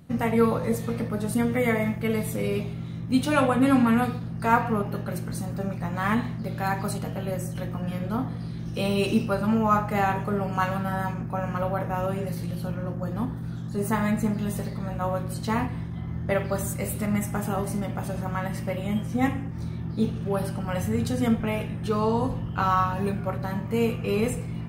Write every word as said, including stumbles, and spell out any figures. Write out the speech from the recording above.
El comentario es porque pues yo siempre ya ven que les he dicho lo bueno y lo malo de cada producto que les presento en mi canal, de cada cosita que les recomiendo. Eh, y pues no me voy a quedar con lo malo nada, con lo malo guardado y decirles solo lo bueno. Ustedes saben, siempre les he recomendado Bodycharm, pero pues este mes pasado sí me pasó esa mala experiencia. Y pues como les he dicho siempre, yo uh, lo importante es